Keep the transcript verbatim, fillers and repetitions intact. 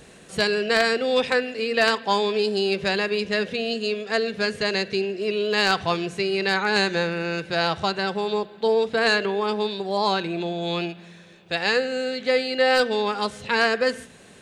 أرسلنا نوحا إلى قومه فلبث فيهم ألف سنة إلا خمسين عاما فأخذهم الطوفان وهم ظالمون فأنجيناه وأصحاب السبت